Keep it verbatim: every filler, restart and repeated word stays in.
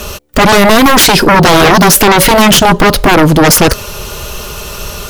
Podľa najnovších údajov dostali finančnú podporu v dôsledku